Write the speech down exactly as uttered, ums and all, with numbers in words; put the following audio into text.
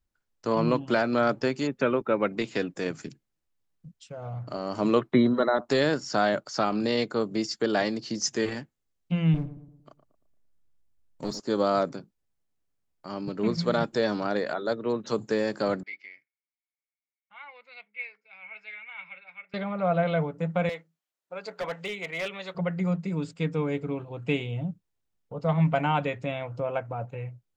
तो हम लोग हम्म। प्लान बनाते हैं कि चलो कबड्डी खेलते हैं फिर। अच्छा। अ, हम लोग टीम बनाते हैं, सा, सामने एक बीच पे लाइन खींचते हैं। हम्म। उसके बाद हम रूल्स हम्म। बनाते हैं, हमारे अलग रूल्स होते हैं कबड्डी के। हाँ वो तो सबके हर जगह ना हर हर जगह मतलब अलग अलग होते हैं, पर एक मतलब जो कबड्डी रियल में जो कबड्डी होती है उसके तो एक रूल होते ही हैं। वो तो हम बना देते हैं, वो तो अलग बात है।